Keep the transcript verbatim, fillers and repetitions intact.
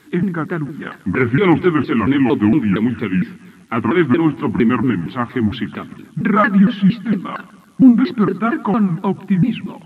En Cataluña, reciban ustedes el anhelo de un día muy feliz a través de nuestro primer mensaje musical. Radio Sistema, un despertar con optimismo.